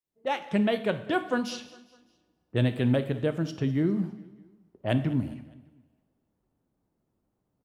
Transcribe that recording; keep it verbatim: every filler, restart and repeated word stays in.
that can make a difference, then it can make a difference to you and to me.